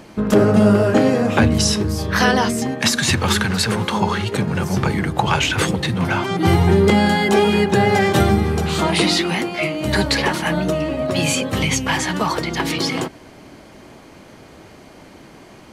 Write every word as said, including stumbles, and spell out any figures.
Alice. Khalas. Est-ce que c'est parce que nous avons trop ri que nous n'avons pas eu le courage d'affronter nos larmes? Je souhaite que toute la famille visite l'espace à bord de ta fusée.